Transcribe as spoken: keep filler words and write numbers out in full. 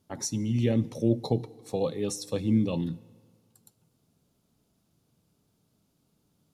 Maximilian Prokop vorerst verhindern.